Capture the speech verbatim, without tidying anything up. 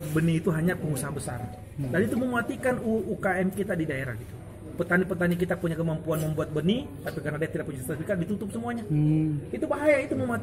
benih itu hanya pengusaha besar. Dan itu mematikan U K M kita di daerah gitu. Petani-petani kita punya kemampuan membuat benih, tapi karena dia tidak punya sertifikat ditutup semuanya. Hmm. Itu bahaya, itu mematikan.